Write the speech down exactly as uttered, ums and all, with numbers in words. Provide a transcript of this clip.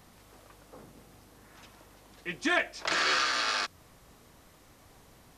Eject!